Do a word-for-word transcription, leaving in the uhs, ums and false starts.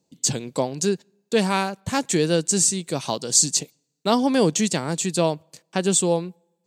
成功，这对他他觉得这是一个好的事情。然后后面我继续讲下去之后，他就说